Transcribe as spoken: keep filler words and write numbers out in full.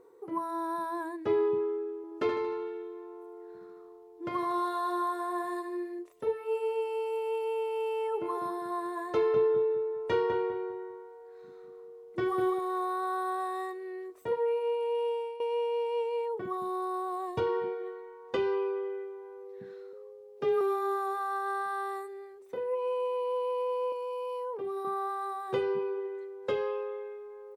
One, one, three, one, one, three, one, one, three, one.